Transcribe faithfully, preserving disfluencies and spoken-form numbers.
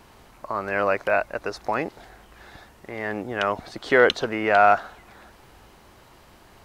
on there like that at this point, and you know, secure it to the uh,